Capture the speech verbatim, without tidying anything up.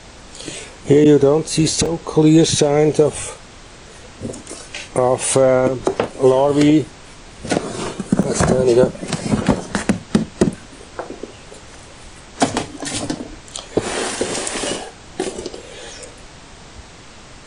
Here you don't see so clear signs of of uh, larvae. Let's turn it up.